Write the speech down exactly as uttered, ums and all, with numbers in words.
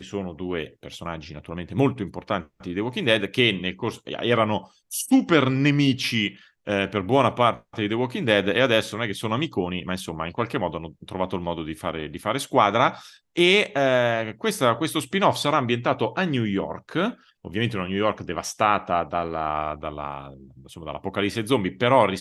sono due personaggi naturalmente molto importanti di The Walking Dead, che nel corso erano super nemici eh, per buona parte di The Walking Dead, e adesso non è che sono amiconi, ma insomma in qualche modo hanno trovato il modo di fare, di fare squadra. E eh, questa, questo spin-off sarà ambientato a New York, ovviamente una New York devastata dalla, dalla, insomma, dall'apocalisse zombie, però